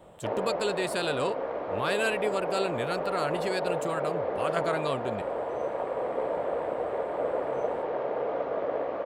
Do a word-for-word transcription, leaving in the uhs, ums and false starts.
చుట్టుపక్కల దేశాలలో మైనారిటీ వర్గాల నిరంతర అణచివేతను చూడటం బాధాకరంగా ఉంటుంది.